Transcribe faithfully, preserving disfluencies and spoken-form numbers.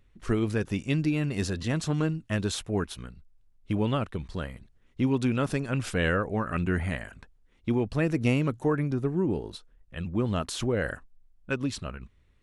Prove that the Indian is a gentleman and a sportsman. He will not complain. He will do nothing unfair or underhand. He will play the game according to the rules and will not swear, at least not in